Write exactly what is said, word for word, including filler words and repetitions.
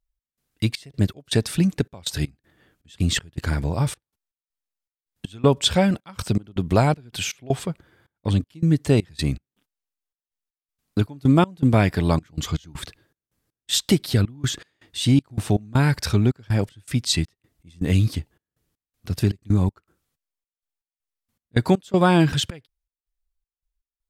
Ik zet met opzet flink de pas erin. Misschien schud ik haar wel af. Ze loopt schuin achter me door de bladeren te sloffen als een kind met tegenzin. Er komt een mountainbiker langs ons gezoefd. Stikjaloers zie ik hoe volmaakt gelukkig hij op zijn fiets zit, in zijn eentje. Dat wil ik nu ook. Er komt zowaar een gesprek.